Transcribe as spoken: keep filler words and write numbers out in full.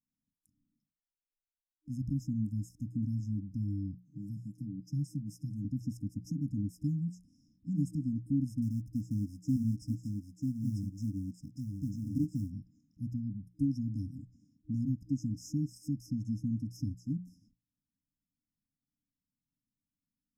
Zapraszam Was w takim razie do wehikułu czasu, wystawiam to wszystko, co trzeba tam ustalić i nastawiam kurs na rok tysiąc dziewięćset dziewięćdziesiąty. Gotowe, a to dużo dalej. Na rok tysiąc sześćset sześćdziesiąty trzeci